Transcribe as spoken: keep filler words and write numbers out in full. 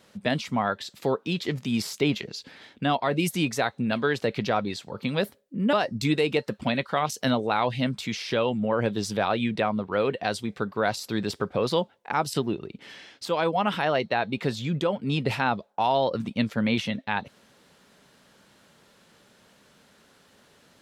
benchmarks for each of these stages. Now, are these the exact numbers that Kajabi is working with? No. But do they get the point across and allow him to show more of his value down the road as we progress through this proposal? Absolutely. So I want to highlight that because you don't need to have all of the information at